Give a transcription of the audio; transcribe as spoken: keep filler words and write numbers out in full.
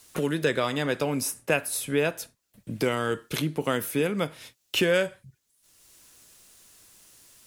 pour lui de gagner, mettons, une statuette d'un prix pour un film que